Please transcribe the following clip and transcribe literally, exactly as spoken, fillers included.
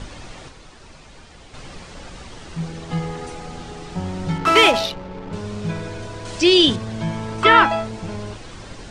Fish. D. Duck.